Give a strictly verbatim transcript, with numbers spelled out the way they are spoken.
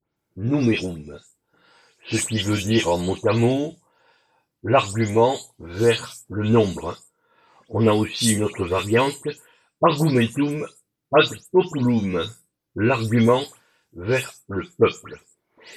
numerum, ce qui veut dire en mot à mot l'argument vers le nombre. On a aussi une autre variante, argumentum ad populum, l'argument vers le peuple.